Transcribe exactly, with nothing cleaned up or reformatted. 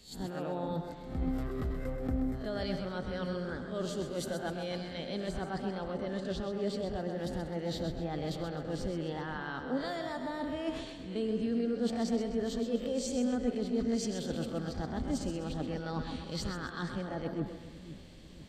Hasta luego. Toda la información, por supuesto, también en nuestra página web, en nuestros audios y a través de nuestras redes sociales. Bueno, pues la una de la tarde, veintiún minutos, casi veintidós. Oye, que se note que es viernes y nosotros por nuestra parte seguimos haciendo esa agenda de cultura.